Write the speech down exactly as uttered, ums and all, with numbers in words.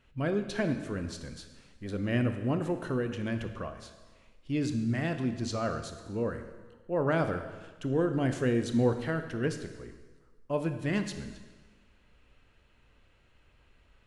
My lieutenant, for instance, is a man of wonderful courage and enterprise. He is madly desirous of glory, or rather, to word my phrase more characteristically, of advancement.